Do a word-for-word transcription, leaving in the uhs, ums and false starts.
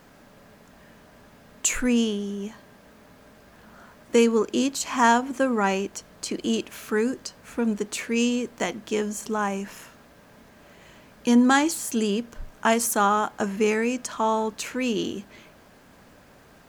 Tree. They will each have the right to eat fruit from the tree that gives life. In my sleep, I saw a very tall tree